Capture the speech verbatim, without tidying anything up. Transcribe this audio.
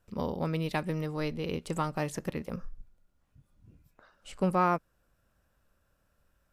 omenirea avem nevoie de ceva în care să credem. Și cumva